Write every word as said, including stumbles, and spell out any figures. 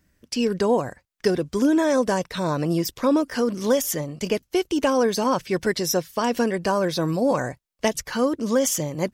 to your door. Go to Blue Nile dot com and use promo code LISTEN to get fifty dollars off your purchase of five hundred dollars or more. That's code LISTEN at